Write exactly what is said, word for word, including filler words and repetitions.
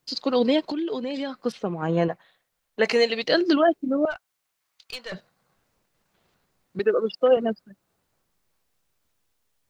تكون أغنية كل أغنية ليها قصة معينة. لكن اللي بيتقال دلوقتي اللي هو ايه ده، بتبقى مش طايق نفسك.